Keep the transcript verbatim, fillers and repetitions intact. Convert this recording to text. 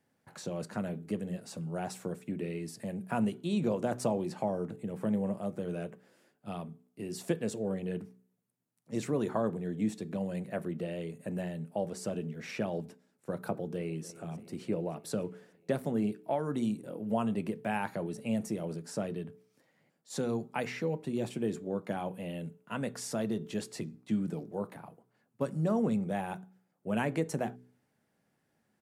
So I was kind of giving it some rest for a few days. And on the ego, that's always hard. You know, for anyone out there that um, is fitness oriented, it's really hard when you're used to going every day and then all of a sudden you're shelved for a couple days um, to heal up. So definitely already wanted to get back. I was antsy. I was excited. So I show up to yesterday's workout and I'm excited just to do the workout, but knowing that when I get to that